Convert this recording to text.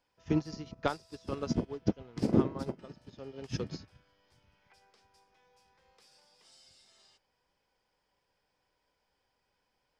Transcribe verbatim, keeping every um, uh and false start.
fühlen sie sich ganz besonders wohl drinnen, haben einen ganz besonderen Schutz.